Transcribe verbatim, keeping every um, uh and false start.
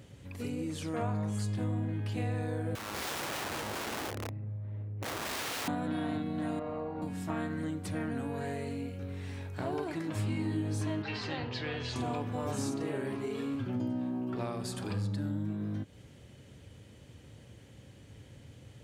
These rocks don't care. And I know, finally turn away. I will confuse and disinterest all posterity. Lost wisdom.